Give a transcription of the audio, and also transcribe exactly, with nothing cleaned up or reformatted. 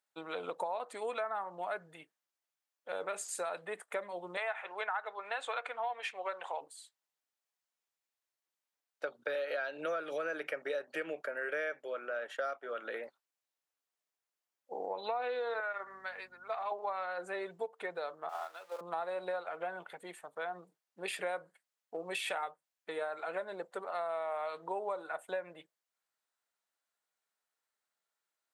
اللقاءات يقول انا مؤدي بس اديت كام اغنيه حلوين عجبوا الناس، ولكن هو مش مغني خالص. طب يعني نوع الغنى اللي كان بيقدمه كان راب ولا شعبي ولا ايه؟ والله لا هو زي البوب كده، ما نقدر نقول عليه اللي هي الاغاني الخفيفه، فاهم؟ مش راب ومش شعب، هي الاغاني اللي بتبقى جوه الافلام دي.